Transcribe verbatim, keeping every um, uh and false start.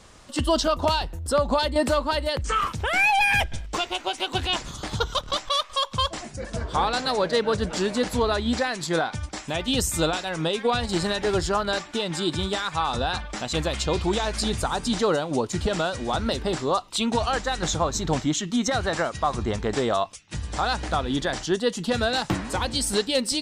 去坐车，快走快点，走快点！哎呀，快开快开快开！好了，那我这波就直接坐到一站去了。奶弟死了，但是没关系，现在这个时候呢，电机已经压好了。那现在囚徒压机、杂技救人，我去贴门，完美配合。经过二站的时候，系统提示地窖在这儿，报个点给队友。好了，到了一站，直接去贴门了。杂技死的电机。